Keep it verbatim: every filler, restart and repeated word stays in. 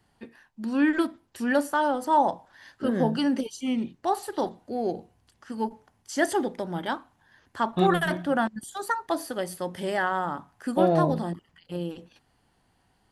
물로 둘러싸여서 그리고 응, 거기는 대신 버스도 없고 그거 지하철도 없단 말이야. 응, 바포레토라는 수상 버스가 있어. 배야. 그걸 타고 어. 다녀야 돼.